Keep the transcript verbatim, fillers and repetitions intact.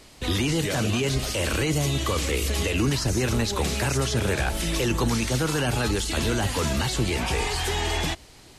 Líder también Herrera en COPE, de lunes a viernes con Carlos Herrera, el comunicador de la radio española con más oyentes.